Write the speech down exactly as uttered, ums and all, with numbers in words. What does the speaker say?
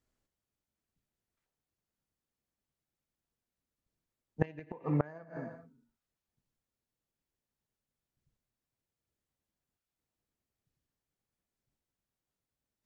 नहीं देखो मैं